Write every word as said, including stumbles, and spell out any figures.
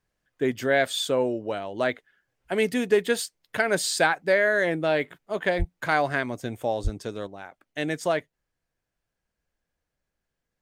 they draft so well. Like, I mean, dude, they just kind of sat there and like, okay, Kyle Hamilton falls into their lap. And it's like,